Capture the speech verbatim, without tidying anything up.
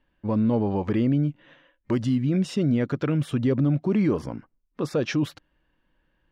нового времени подивимся некоторым судебным курьезам, посочувствуем